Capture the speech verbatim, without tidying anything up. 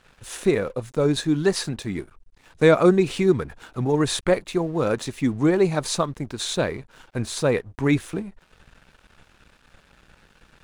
fear of those who listen to you. They are only human and will respect your words if you really have something to say and say it briefly